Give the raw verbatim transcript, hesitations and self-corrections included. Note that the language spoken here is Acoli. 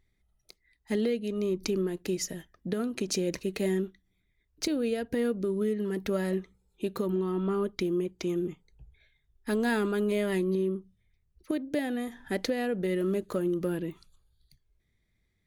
Alegi-ni tye makisa dong kicel keken ci wiya pe obi wil matwal i kom ngo ma otimme tin-ni. Anga ma ngeo anyim pud bene atwero bedo me kony boti.